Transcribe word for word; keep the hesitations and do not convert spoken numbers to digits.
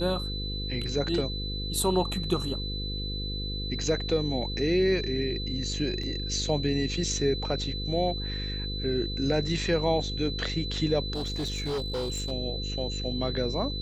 Exactement. Ils s'en occupent de rien. Exactement. Et, et il se, et son bénéfice, c'est pratiquement euh, la différence de prix qu'il a posté sur euh, son, son, son magasin.